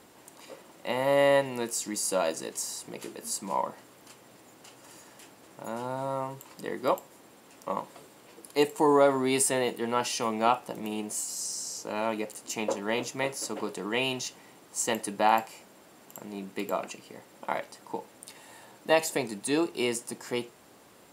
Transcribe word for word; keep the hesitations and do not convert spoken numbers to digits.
And let's resize it, make it a bit smaller. Um, there you go. Oh. If for whatever reason it, they're not showing up, that means uh, you have to change the arrangement. So go to range, send to back. I need big object here. Alright, cool. Next thing to do is to create